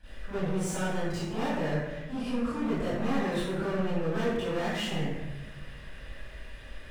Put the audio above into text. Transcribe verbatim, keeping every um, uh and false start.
When he saw them together, he concluded that matters were going in the right direction.